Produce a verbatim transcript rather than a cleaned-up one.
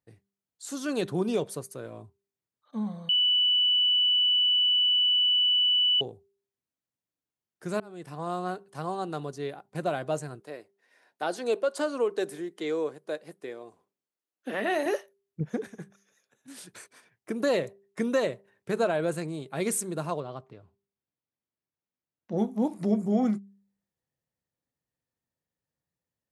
네. 수중에 돈이 없었어요. 어. 그 사람이 당황한, 당황한 나머지 배달 알바생한테 나중에 뼈 찾으러 올 때 드릴게요 했다, 했대요. 에? 근데 근데 배달 알바생이 알겠습니다 하고 나갔대요. 뭐 뭐 뭐 뭔